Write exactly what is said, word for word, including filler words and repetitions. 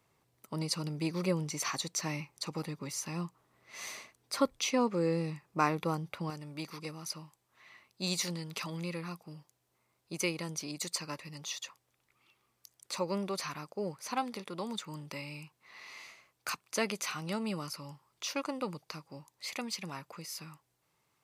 언니, 저는 미국에 온 지 사 주 차에 접어들고 있어요. 첫 취업을 말도 안 통하는 미국에 와서 이 주는 격리를 하고 이제 일한 지 이 주 차가 되는 주죠. 적응도 잘하고 사람들도 너무 좋은데 갑자기 장염이 와서 출근도 못하고 시름시름 앓고 있어요.